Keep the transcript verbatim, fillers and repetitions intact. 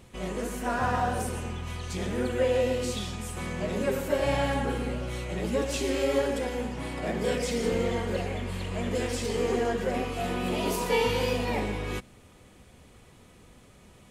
And a thousand generations, and your family, and your children, and their children, and their children, and his finger.